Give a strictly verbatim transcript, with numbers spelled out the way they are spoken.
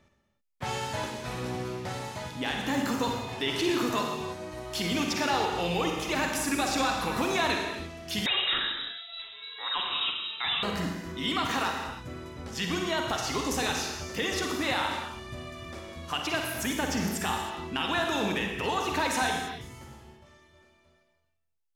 やりたいこと、できること、君の力を思いっきり発揮する場所はここにある。今から自分に合った仕事探し転職フェア、はちがつついたちふつか名古屋ドームで同時開催。